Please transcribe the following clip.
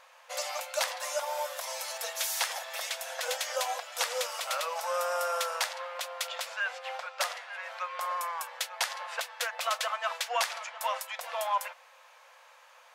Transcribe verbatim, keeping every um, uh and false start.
C'est peut-être la dernière fois que tu passes du temps avec